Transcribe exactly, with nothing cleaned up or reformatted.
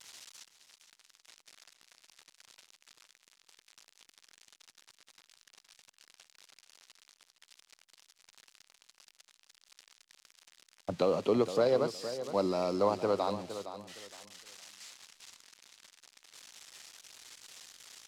انت هتقول له كفايه بس ولا لو هتبعد عنه؟